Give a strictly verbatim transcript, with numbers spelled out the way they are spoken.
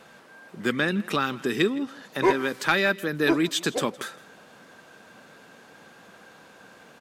The men climbed the hill, and they were tired when they reached the top.